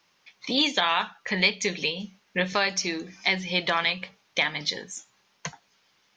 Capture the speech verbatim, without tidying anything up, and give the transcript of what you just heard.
These are collectively referred to as hedonic damages.